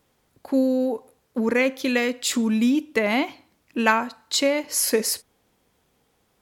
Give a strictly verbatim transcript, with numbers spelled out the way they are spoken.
cu urechile ciulite la ce se spune.